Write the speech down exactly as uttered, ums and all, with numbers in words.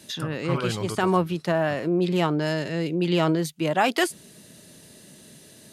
jakieś niesamowite miliony, miliony zbiera. I to jest